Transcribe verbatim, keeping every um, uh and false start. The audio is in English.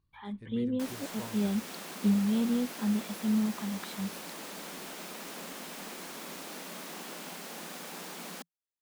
had It made him feel previously stronger. appeared in various other S M O collections.